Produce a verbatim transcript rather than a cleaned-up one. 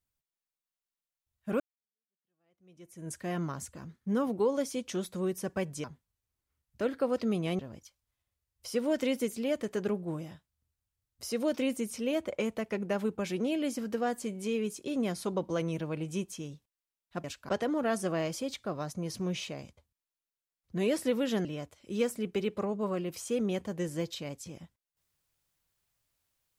Рот закрывает медицинская маска, но в голосе чувствуется поддержка. Только вот меня не рвать. Всего тридцать лет — это другое. Всего тридцать лет — это когда вы поженились в двадцать девять и не особо планировали детей. Потому разовая осечка вас не смущает. Но если вы жен лет, если перепробовали все методы зачатия,